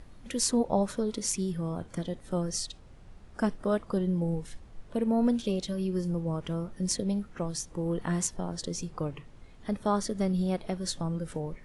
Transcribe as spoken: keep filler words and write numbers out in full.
It was so awful to see her that at first Cuthbert couldn't move, but a moment later he was in the water and swimming across the pool as fast as he could, and faster than he had ever swum before.